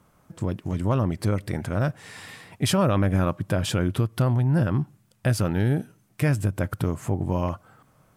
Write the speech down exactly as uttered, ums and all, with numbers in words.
vagy, vagy valami történt vele, és arra a megállapításra jutottam, hogy nem, ez a nő kezdetektől fogva